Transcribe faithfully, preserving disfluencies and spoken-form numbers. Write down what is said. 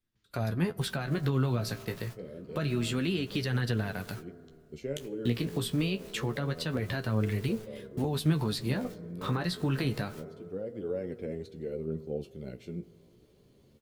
Car में उस car में दो लोग आ सकते थे, पर यूजुअली एक ही जना चला रहा था। लेकिन उसमें एक छोटा बच्चा बैठा था ऑलरेडी, वो उसमें घुस गया, हमारे स्कूल का ही था।